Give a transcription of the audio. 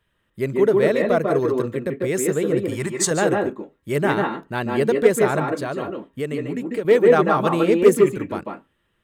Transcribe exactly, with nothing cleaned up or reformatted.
என் கூட வேலை பார்க்கற ஒருத்தன் கிட்ட பேசவே எனக்கு எரிச்சலா இருக்கும். ஏன்னா நான் எத பேச ஆரம்பிச்சாலும் என்னை முடிக்கவே விடாம அவனே பேசிட்டு இருப்பான்.